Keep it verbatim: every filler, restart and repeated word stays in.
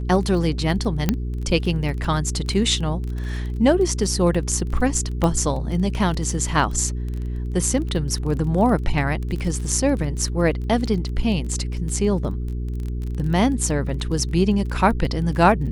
Elderly gentlemen, taking their constitutional, noticed a sort of suppressed bustle in the Countess's house. The symptoms were the more apparent because the servants were at evident pains to conceal them. The manservant was beating a carpet in the garden,